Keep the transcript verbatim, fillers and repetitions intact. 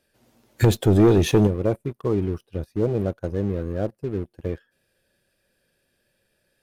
Estudió diseño gráfico e ilustración en la Academia de Arte de Utrecht.